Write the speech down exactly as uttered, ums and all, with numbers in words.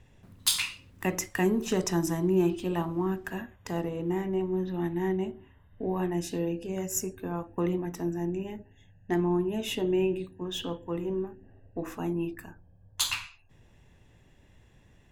Katika nchi ya Tanzania kila mwaka tarehe nane mwezi wa nane huwa anasherehekea siku ya wakulima Tanzania, na maonyesho mengi kuhusu wakulima hufanyika.